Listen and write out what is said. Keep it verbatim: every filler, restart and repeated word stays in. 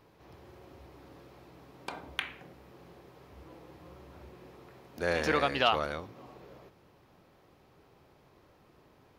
네, 들어갑니다. 좋아요.